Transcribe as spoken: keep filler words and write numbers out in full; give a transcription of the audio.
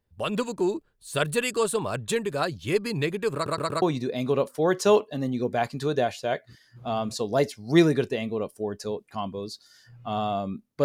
బంధువుకు surgery కోసం అర్జెంటుగా AB negative రక్తం. You do angled up forward tilt and then you go back into a dash attack. Um, so light's really good at the angled up forward tilt combos. Um, but